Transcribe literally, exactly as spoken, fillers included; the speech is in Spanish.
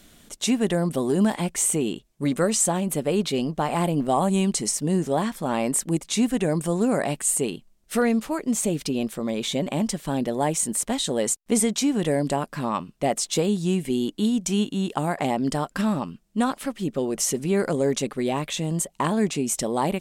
Juvederm Voluma X C. Reverse signs of aging by adding volume to smooth laugh lines with Juvederm Volure X C. For important safety information and to find a licensed specialist, visit Juvederm dot com. That's J U V E D E R M dot com. Not for people with severe allergic reactions, allergies to light